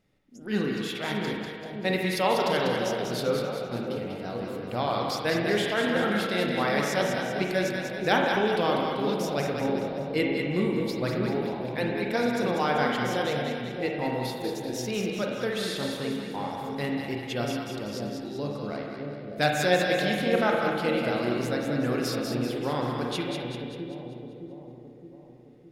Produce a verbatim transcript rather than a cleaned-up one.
really distracting. And if you saw the title of this episode, Uncanny Valley for Dogs, then you're starting to understand why I said that. Because that bulldog looks like a bulldog. It, it moves like a bulldog. And because it's in a live-action setting, it almost fits the scene, but there's something off, and it just doesn't look right. That said, a key thing about Uncanny Valley is that you notice something is wrong, but you